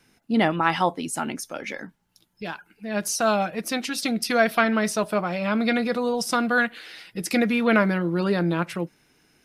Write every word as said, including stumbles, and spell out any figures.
you know, my healthy sun exposure. Yeah, that's uh, it's interesting too. I find myself, if I am going to get a little sunburn, it's going to be when I'm in a really unnatural